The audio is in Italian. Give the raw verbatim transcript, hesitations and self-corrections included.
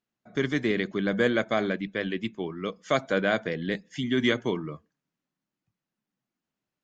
Per vedere quella bella palla di pelle di pollo, fatta da Apelle, figlio di Apollo.